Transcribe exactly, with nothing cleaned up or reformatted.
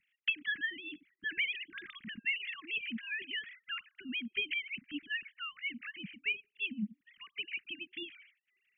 to maintain an active lifestyle and participate in sporting activities.